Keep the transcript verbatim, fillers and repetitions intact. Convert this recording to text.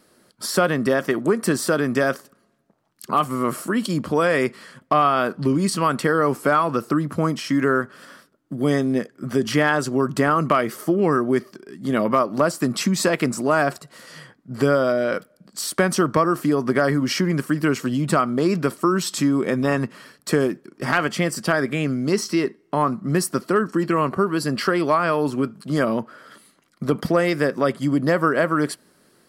sudden death. It went to sudden death off of a freaky play. Uh, Luis Montero fouled the three-point shooter when the Jazz were down by four with, you know, about less than two seconds left. The Spencer Butterfield, the guy who was shooting the free throws for Utah, made the first two, and then to have a chance to tie the game, missed it on missed the third free throw on purpose. And Trey Lyles with, you know, the play that like you would never ever expect